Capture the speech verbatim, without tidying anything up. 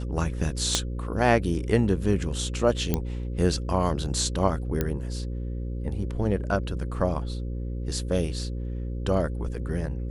like that scraggy individual stretching his arms in stark weariness, and he pointed up to the cross, his face dark with a grin.